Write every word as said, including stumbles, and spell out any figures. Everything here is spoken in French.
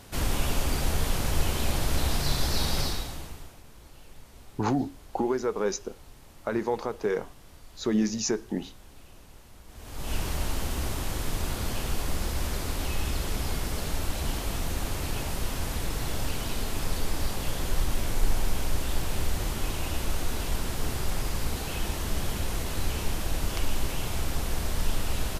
Vous, courez à Dresde, allez ventre à terre, soyez-y cette nuit.